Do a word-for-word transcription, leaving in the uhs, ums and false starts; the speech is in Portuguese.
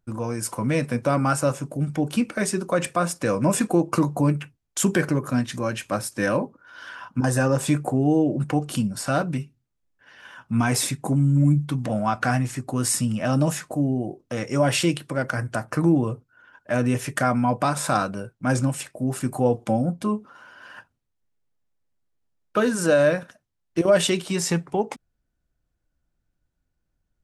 igual eles comentam, então a massa ela ficou um pouquinho parecida com a de pastel. Não ficou crocante, super crocante igual a de pastel, mas ela ficou um pouquinho, sabe? Mas ficou muito bom. A carne ficou assim, ela não ficou. É, eu achei que por a carne estar crua, ela ia ficar mal passada, mas não ficou, ficou ao ponto. Pois é, eu achei que ia ser pouco.